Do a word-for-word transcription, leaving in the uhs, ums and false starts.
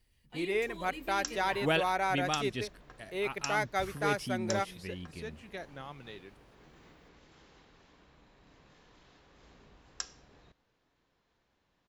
हिरेन भट्टाचार्य द्वारा रचित एकटा कविता संग्रह।